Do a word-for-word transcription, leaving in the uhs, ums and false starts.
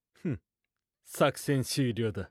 ふん、作戦終了だ。